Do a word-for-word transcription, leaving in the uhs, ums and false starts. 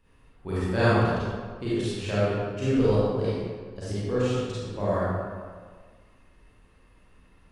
We found it, Peters shouted jubilantly as he burst into the bar.